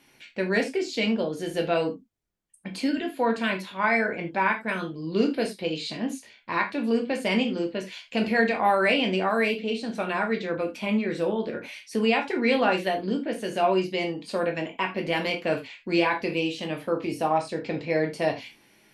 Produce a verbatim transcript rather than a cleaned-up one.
The risk of shingles is about two to four times higher in background lupus patients, active lupus, any lupus, compared to R A. And the R A patients on average are about ten years older. So we have to realize that lupus has always been sort of an epidemic of reactivation of herpes zoster compared to